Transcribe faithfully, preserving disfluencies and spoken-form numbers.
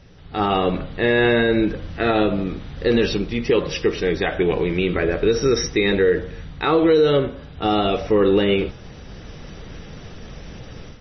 Um, and um, and there's some detailed description of exactly what we mean by that. But this is a standard algorithm uh, for laying